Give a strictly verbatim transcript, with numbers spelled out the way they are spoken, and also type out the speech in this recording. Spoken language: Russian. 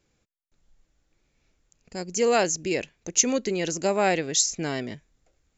как дела сбер почему ты не разговариваешь с нами